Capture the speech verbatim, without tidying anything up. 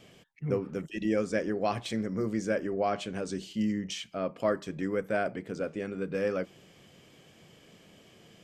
the, the videos that you're watching, the movies that you're watching has a huge uh, part to do with that, because at the end of the day, like